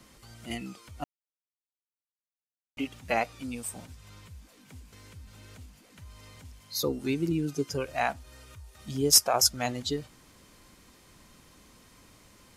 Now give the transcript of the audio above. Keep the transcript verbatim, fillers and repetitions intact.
and update it back in your phone. So we will use the third app, E S Task Manager.